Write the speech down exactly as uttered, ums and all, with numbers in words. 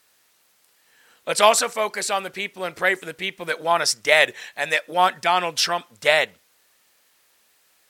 Let's also focus on the people and pray for the people that want us dead and that want Donald Trump dead.